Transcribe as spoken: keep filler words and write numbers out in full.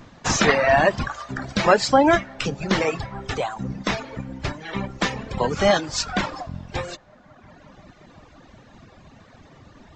Sit. Mudslinger, can you lay down? Both ends.